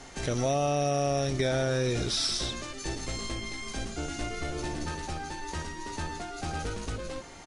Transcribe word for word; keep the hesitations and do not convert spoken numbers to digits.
Come on, guys.